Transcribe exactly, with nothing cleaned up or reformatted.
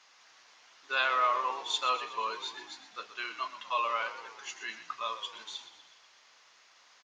There are also devices that do not tolerate extreme closeness.